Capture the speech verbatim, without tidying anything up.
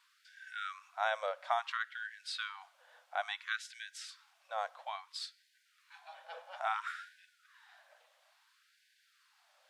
Um, I'm a contractor, and so I make estimates, not quotes. Uh,